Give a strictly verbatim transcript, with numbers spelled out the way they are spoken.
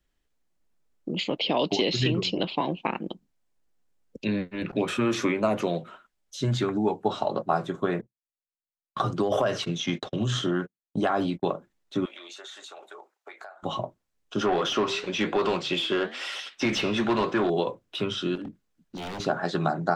你说调节我是那种，心情的方法呢？嗯，我是属于那种心情如果不好的话，就会很多坏情绪同时压抑过来，就有一些事情我就会干不好，就是我受情绪波动，其实这个情绪波动对我平时影响还是蛮大。